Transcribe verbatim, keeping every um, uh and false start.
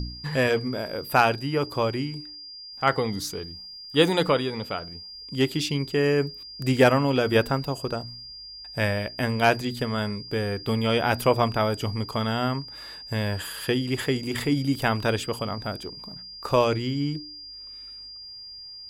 فردی یا کاری؟ هر کدوم دوست داری. یه دونه کاری یه دونه فردی. یکیش این که دیگران اولویتن تا خودم. انقدری که من به دنیای اطرافم توجه میکنم خیلی خیلی خیلی کمترش به خودم توجه میکنم. کاری